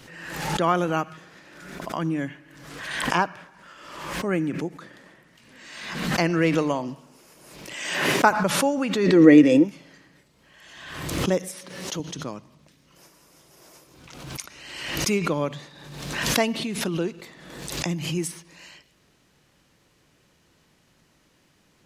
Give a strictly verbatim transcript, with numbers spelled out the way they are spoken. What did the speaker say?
Dial it up on your app or in your book and read along. But before we do the reading, let's talk to God. Dear God, thank you for Luke and his